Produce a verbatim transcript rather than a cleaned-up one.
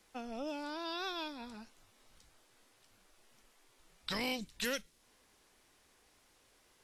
Ah. Go get